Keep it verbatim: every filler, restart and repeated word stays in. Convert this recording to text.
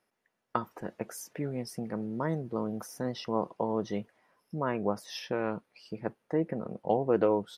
After experiencing a mind-blowing sensual orgy, Mike was sure he had taken an overdose.